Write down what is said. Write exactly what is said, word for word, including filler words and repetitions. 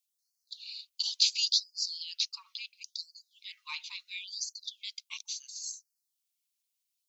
Each features a huge complete with two gig Wi-Fi wireless Ethernet access.